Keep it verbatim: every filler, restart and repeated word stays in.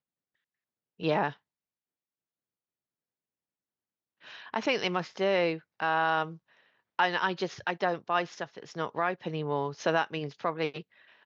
Yeah. I think they must do. Um, and I just I don't buy stuff that's not ripe anymore. So that means probably